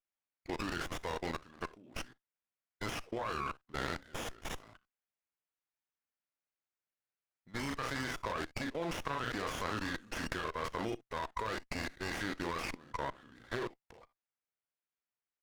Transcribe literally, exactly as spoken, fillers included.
Puede estaba con el jacuzzi. Esquire lehdisessä. Niinpä siis kaikki on strategiassa hyvin yksinkertaista, mutta kaikki ei silti ole suinkaan hyvin helppoa.